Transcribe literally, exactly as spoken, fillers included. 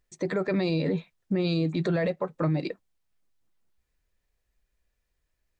Este, creo que me, me titularé por promedio.